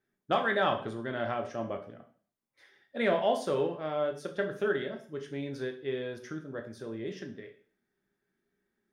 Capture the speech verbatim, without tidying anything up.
Not right now because we're gonna have Sean Buckley on. Anyhow, also uh, September thirtieth, which means it is Truth and Reconciliation Day.